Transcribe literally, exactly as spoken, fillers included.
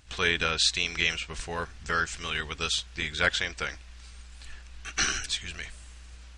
played uh, Steam games before, very familiar with this. The exact same thing. Excuse me.